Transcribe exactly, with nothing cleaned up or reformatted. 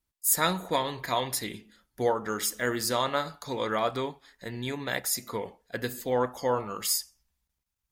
San Juan County borders Arizona, Colorado, and New Mexico at the Four Corners.